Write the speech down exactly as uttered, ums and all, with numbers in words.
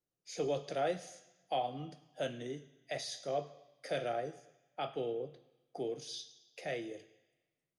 llywodraeth, ond, hynny, esgob, cyrraedd, a bod, gwrs, ceir.